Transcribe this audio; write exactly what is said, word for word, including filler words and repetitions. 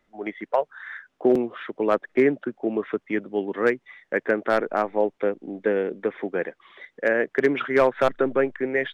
municipal, com um chocolate quente e com uma fatia de bolo rei a cantar à volta da, da fogueira. Uh, queremos realçar também que neste